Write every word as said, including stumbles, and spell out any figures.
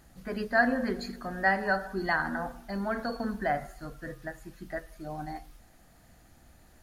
Il territorio del circondario aquilano è molto complesso per classificazione.